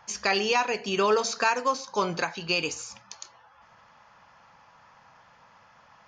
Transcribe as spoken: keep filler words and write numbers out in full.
La Fiscalía retiró los cargos contra Figueres.